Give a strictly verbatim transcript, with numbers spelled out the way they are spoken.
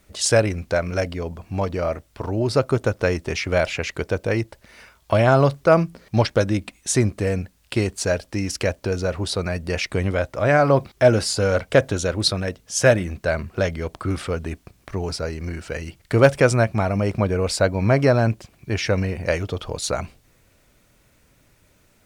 szerintem legjobb magyar próza köteteit és verses köteteit ajánlottam, most pedig szintén kétezer-tíz kétezer-huszonegyes könyvet ajánlok. Először kétezer-huszonegy szerintem legjobb külföldi prózai művei következnek már, amelyik Magyarországon megjelent, és ami eljutott hozzám.